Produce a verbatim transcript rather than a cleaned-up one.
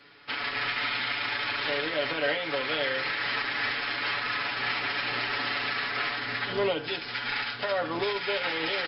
Okay, we got a better angle there. I'm going to just carve a little bit right here.